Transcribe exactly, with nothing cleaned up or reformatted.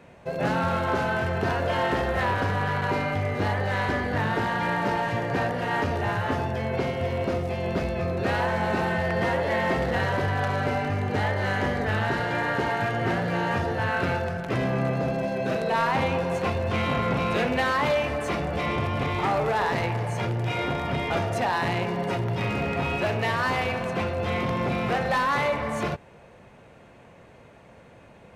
The night, the light.